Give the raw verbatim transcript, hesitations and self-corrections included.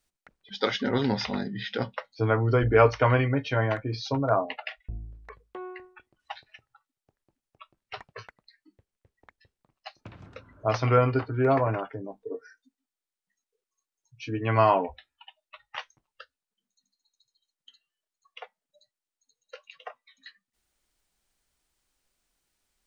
Jsem strašně rozmaslaný, víš to? Se nebudu tady běhat s kamenným mečem, jak nějaký somrál. Já jsem dojen teď vydával nějaký matroš. Očividně málo.